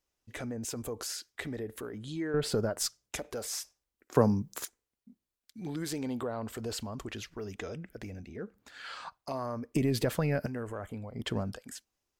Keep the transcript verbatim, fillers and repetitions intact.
come in. Some folks committed for a year, so that's kept us from f- losing any ground for this month, which is really good at the end of the year. Um, it is definitely a, a nerve-wracking way to run things.